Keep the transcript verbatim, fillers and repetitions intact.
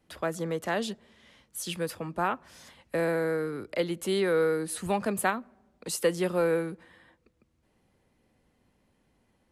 troisième étage, si je me trompe pas. Euh, elle était euh, souvent comme ça, c'est-à-dire... Euh,